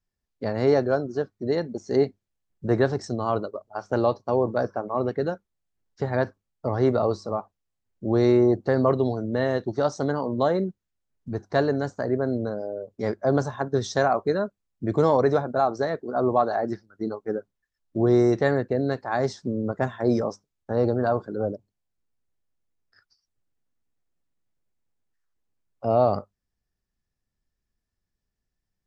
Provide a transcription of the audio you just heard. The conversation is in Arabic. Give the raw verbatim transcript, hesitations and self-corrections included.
يعني هي جراند ثيفت ديت بس ايه، بجرافيكس النهارده بقى، حاسس اللي هو التطور بقى بتاع النهارده كده، في حاجات رهيبه قوي الصراحه. وبتعمل برضه مهمات، وفي اصلا منها اونلاين بتكلم ناس تقريبا، آه، يعني بتقابل مثلا حد في الشارع او كده، بيكون هو اوريدي واحد بيلعب زيك، وبتقابلوا بعض عادي في المدينه وكده، وتعمل كانك عايش في مكان حقيقي اصلا، فهي جميله قوي خلي بالك. اه